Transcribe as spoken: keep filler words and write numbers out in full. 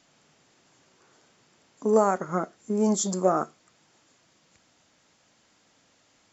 ларго винч два